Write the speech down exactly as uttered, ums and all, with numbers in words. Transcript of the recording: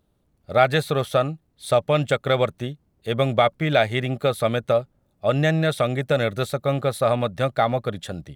ରାଜେଶ ରୋଶନ, ସପନ ଚକ୍ରବର୍ତ୍ତୀ ଏବଂ ବାପି ଲାହିରୀଙ୍କ ସମେତ ଅନ୍ୟାନ୍ୟ ସଙ୍ଗୀତ ନିର୍ଦ୍ଦେଶକଙ୍କ ସହ ମଧ୍ୟ କାମ କରିଛନ୍ତି ।